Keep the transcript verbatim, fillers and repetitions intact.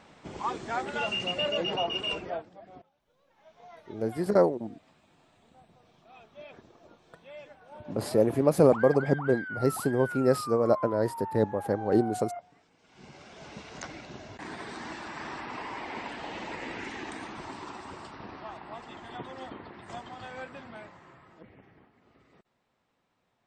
لذيذة و... بس يعني في مثلا برضه بحب بحس ان هو في ناس اللي هو لا انا عايز تتابع، فاهم هو ايه المسلسل.